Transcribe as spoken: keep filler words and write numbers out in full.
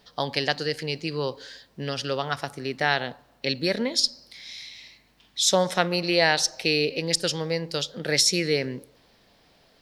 aunque el dato definitivo nos lo van a facilitar el viernes. Son familias que en estos momentos residen